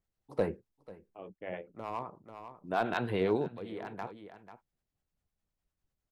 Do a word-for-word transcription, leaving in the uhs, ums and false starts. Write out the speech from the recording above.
tiền. Ok. Đó đó nên anh hiểu, bởi vì anh đã